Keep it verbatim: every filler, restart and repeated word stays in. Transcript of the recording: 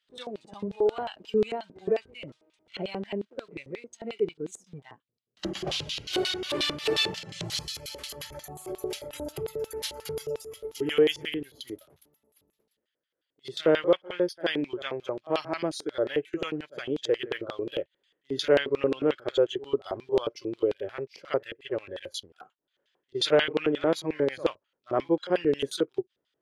토종 정보와 교양 오락 등 다양한 프로그램을 전해드리고 있습니다. 부여의 세계 뉴스입니다. 이스라엘과 팔레스타인 무장 정파 하마스 간의 휴전 협상이 재개된 가운데 이스라엘군은 오늘 가자지구 남부와 중부에 대한 추가 대피령을 내렸습니다. 이스라엘군은 이날 성명에서 남북한 유니스 북,